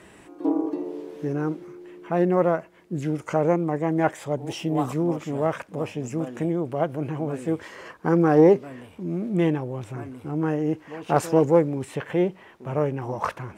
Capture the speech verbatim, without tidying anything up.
اینم اینا را جور کردن مگم یک ساعت بشینی جور وقت باشه جور کنی و بعد بنوازی اما ای می نوازن اما ای اسبابای موسیقی برای نواختن